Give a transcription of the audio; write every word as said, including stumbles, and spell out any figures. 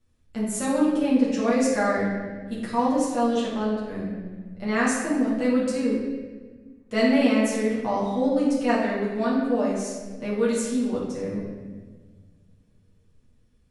And someone came to Troy's guard. He called his fellowship unto him, and asked them what they would do. Then they answered all wholly together with one voice, they would as he would do.